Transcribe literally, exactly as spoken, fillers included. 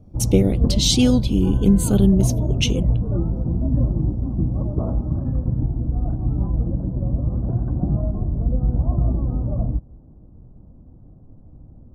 spirit to shield you in sudden misfortune.